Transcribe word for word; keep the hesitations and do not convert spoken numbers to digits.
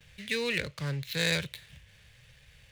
дюля концерт.